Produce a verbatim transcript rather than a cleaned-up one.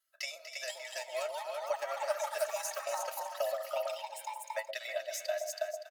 Team that you can work whatever has the least amount of knowledge mentally understand.